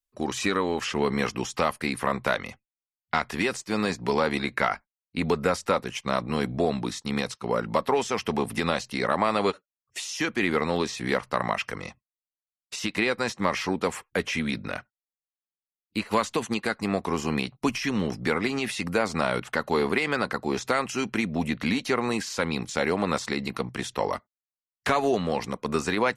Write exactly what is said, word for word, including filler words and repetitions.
курсировавшего между Ставкой и фронтами. Ответственность была велика, ибо достаточно одной бомбы с немецкого «Альбатроса», чтобы в династии Романовых все перевернулось вверх тормашками. Секретность маршрутов очевидна. И Хвостов никак не мог разуметь, почему в Берлине всегда знают, в какое время на какую станцию прибудет литерный с самим царем и наследником престола. Кого можно подозревать